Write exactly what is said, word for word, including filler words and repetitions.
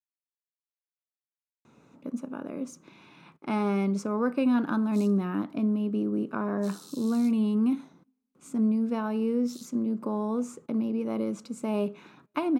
of others. And so we're working on unlearning that, and maybe we are learning some new values, some new goals, and maybe that is to say, I am